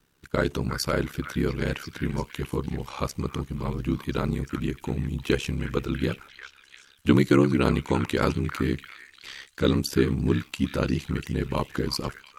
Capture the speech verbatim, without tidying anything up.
शिकायतों, मसाइल, फितरी और गैर फितरी मौक़िफ़ और मुखासमतों के बावजूद ईरानियों के लिए कौमी जश्न में बदल गया। जुमे के रोज़ ईरानी कौम के आज़म के कलम से मुल्क की तारीख में एक नए बाब का इज़ाफ़ा